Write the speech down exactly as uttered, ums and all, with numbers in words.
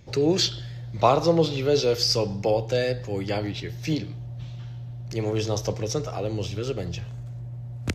Otóż bardzo możliwe, że w sobotę pojawi się film. Nie mówię, że na sto procent, ale możliwe, że będzie.